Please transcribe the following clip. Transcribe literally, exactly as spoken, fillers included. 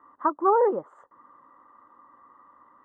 How glorious!